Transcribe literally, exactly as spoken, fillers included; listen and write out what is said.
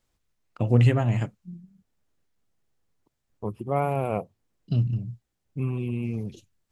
ของคุณคิดว่าไงครับผมคิดว่าอืมอืมอืม